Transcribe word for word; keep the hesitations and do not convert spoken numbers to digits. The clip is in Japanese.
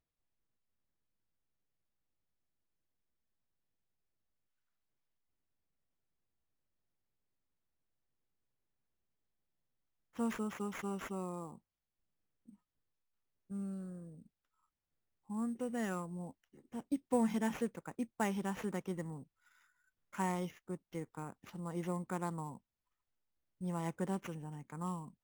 そうそうそうそうそう。うん。本当だよ。もう、た一本減らすとか、一杯減らすだけでも回復っていうか、その依存からのには役立つんじゃないかな。